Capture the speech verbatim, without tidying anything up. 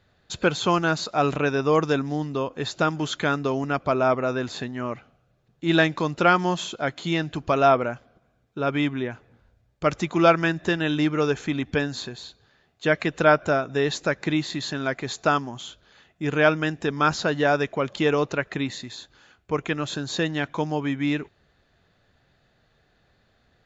Muchas personas alrededor del mundo están buscando una palabra del Señor y la encontramos aquí en tu palabra, la Biblia, particularmente en el libro de Filipenses, ya que trata de esta crisis en la que estamos y realmente más allá de cualquier otra crisis, porque nos enseña cómo vivir